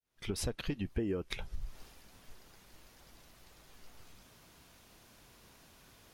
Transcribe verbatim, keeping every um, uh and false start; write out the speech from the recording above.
sacré du Peyotle.